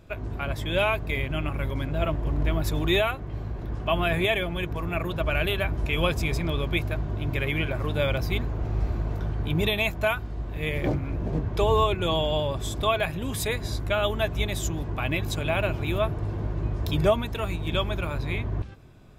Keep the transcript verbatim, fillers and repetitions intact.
a la ciudad, que no nos recomendaron por un tema de seguridad. Vamos a desviar y vamos a ir por una ruta paralela, que igual sigue siendo autopista. Increíble la ruta de Brasil. Y miren esta, eh, todos los, todas las luces, cada una tiene su panel solar arriba, kilómetros y kilómetros así.